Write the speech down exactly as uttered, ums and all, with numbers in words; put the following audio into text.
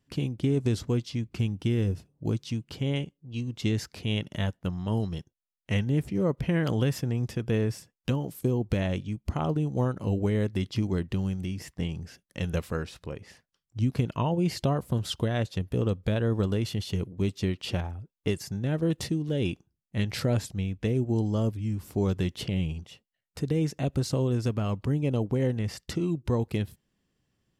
can give is what you can give. What you can't, you just can't at the moment. And if you're a parent listening to this, don't feel bad. You probably weren't aware that you were doing these things in the first place. You can always start from scratch and build a better relationship with your child. It's never too late. And trust me, they will love you for the change. Today's episode is about bringing awareness to broken